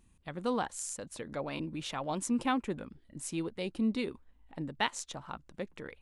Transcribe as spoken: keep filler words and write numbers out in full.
"Nevertheless," said Sir Gawain, "we shall once encounter them, and see what they can do, and the best shall have the victory."